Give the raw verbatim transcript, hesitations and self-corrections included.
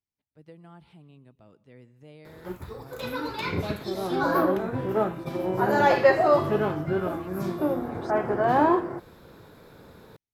but they're not hanging about. They're there.